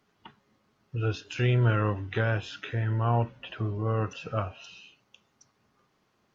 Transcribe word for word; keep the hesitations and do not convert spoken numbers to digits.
The streamer of gas came out towards us.